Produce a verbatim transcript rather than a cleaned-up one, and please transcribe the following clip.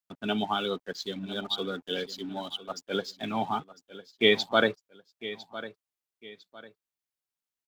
no tenemos algo que sí es muy de nosotros, que le decimos pasteles en hoja, que es parecido, que es parecido, que es parecido.